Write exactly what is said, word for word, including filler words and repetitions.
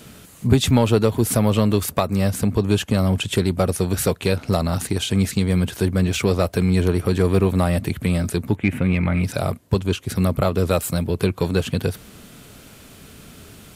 Być może dochód samorządów spadnie, są podwyżki na nauczycieli bardzo wysokie dla nas. Jeszcze nic nie wiemy, czy coś będzie szło za tym, jeżeli chodzi o wyrównanie tych pieniędzy. Póki co nie ma nic, a podwyżki są naprawdę zacne, bo tylko w Desznie to jest